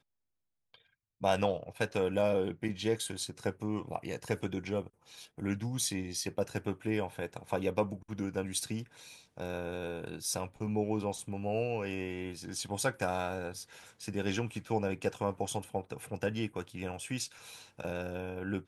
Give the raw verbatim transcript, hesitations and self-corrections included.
Bah non, en fait, euh, là, euh, P J X, c'est très peu, bah, il y a très peu de jobs. Le Doubs, c'est c'est pas très peuplé, en fait. Enfin, il y a pas beaucoup de d'industrie. Euh, c'est un peu morose en ce moment, et c'est c'est pour ça que t'as, c'est des régions qui tournent avec quatre-vingts pour cent de front- frontaliers, quoi, qui viennent en Suisse. Euh, le